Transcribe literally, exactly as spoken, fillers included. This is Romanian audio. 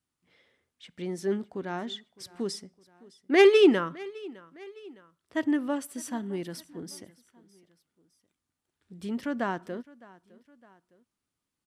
Și prinzând curaj, spuse: Melina! Dar nevastă sa nu-i răspunse. Dintr-o dată,